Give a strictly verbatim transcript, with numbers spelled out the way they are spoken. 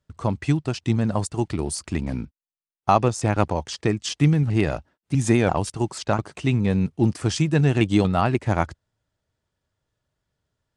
Computerstimmen ausdruckslos klingen. Aber Serabox stellt Stimmen her, die sehr ausdrucksstark klingen und verschiedene regionale Charaktere